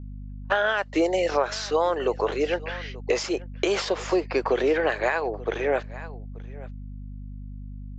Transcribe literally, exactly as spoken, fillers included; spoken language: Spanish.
Ah, tienes razón, lo corrieron. Eh, sí, eso fue que corrieron a Gago, corrieron a